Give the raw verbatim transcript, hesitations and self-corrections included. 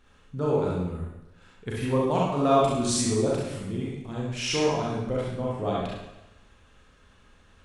No, Eleanor. If you are not allowed to receive a letter from me, I am sure I had better not write.